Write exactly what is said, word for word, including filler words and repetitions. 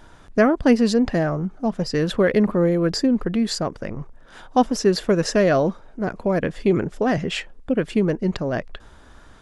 There are places in town, offices, where inquiry would soon produce something. Offices for the sale, not quite of human flesh, but of human intellect.